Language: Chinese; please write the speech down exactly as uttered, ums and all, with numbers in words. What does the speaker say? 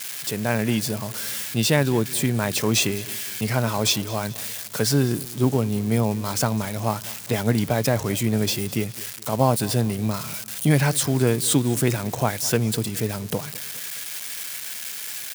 简单的例子哈，你现在如果去买球鞋，你看了好喜欢，可是如果你没有马上买的话，两个礼拜再回去那个鞋店，搞不好只剩零码了，因为它出的速度非常快，生命周期非常短。